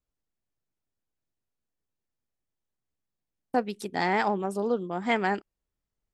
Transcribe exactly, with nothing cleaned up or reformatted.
Tabii ki de olmaz olur mu? Hemen